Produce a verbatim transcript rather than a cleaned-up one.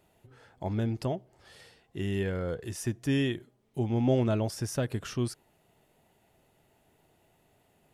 en même temps. Et, euh, et c'était, au moment où on a lancé ça, quelque chose